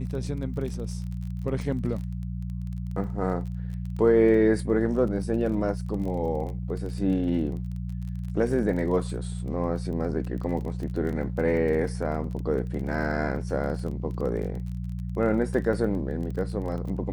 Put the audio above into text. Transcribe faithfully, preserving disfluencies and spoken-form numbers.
administración de empresas, por ejemplo? Ajá. Pues, por ejemplo, te enseñan más como, pues así, clases de negocios, ¿no? Así más de que cómo constituir una empresa, un poco de finanzas, un poco de... Bueno, en este caso, en, en mi caso, más, un poco